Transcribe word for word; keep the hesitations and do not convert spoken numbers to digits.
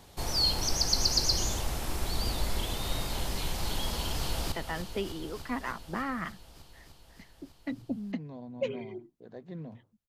แต่tan seguido, caramba. No, no, no. ¿Verdad que no?